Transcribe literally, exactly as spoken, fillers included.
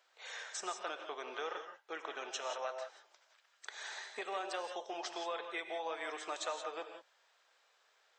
Сынақтан өтпөгөндөр өлкөдөн чыгарылат. Ирландиялык окумуштуулар Эбола вирусуна чалдыгып,